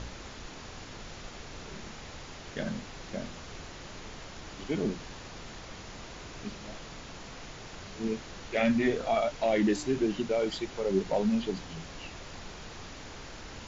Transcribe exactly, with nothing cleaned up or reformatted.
Yani, yani güzel olur. Mesela e, kendi a- ailesi belki daha yüksek para verip almaya çalışacak.